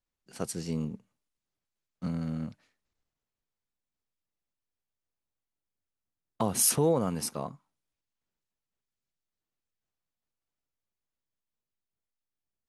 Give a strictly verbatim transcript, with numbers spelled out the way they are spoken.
殺人、うん。あ、そうなんですか？